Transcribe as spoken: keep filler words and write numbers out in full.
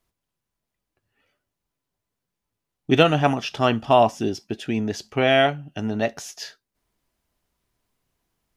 We don't know how much time passes between this prayer and the next